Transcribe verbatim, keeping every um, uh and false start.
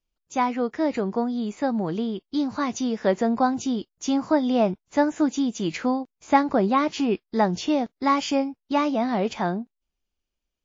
加入各种工艺色牡蛎、硬化剂和增光剂，经混炼、增速剂挤出，三滚压制、冷却、拉伸、压延而成。